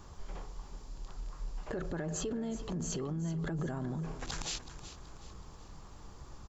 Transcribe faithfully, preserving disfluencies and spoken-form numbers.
Корпоративная пенсионная программа.